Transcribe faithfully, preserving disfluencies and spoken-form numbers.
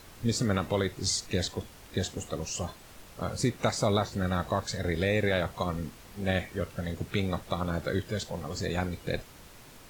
missä mennään poliittisessa keskustelussa. Sitten tässä on läsnä nämä kaksi eri leiriä, jotka on ne, jotka niin kuin pingottaa näitä yhteiskunnallisia jännitteitä.